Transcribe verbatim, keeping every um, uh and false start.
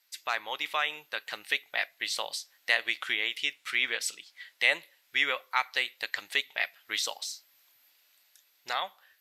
by modifying the config map resource that we created previously. Then we will update the config map resource. Now